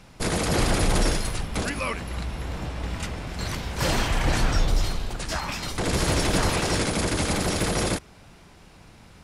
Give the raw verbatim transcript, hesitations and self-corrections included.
Reloading.